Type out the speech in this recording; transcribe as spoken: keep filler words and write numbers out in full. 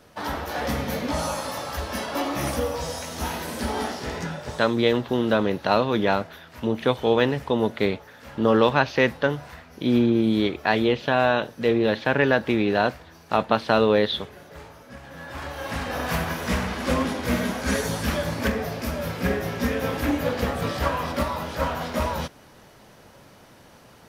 Están bien fundamentados, o ya muchos jóvenes como que no los aceptan, y hay esa, debido a esa relatividad ha pasado eso.